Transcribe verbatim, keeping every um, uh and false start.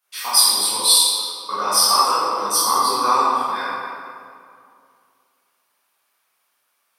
Fassungslos. Und als Vater und als Mann sogar noch mehr.